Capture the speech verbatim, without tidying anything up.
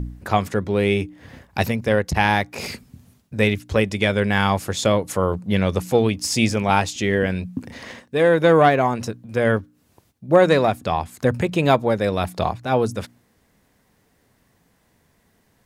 comfortably. I think their attack, they've played together now for so for you know the full season last year, and they're they're right on to they're where they left off. They're picking up where they left off. That was the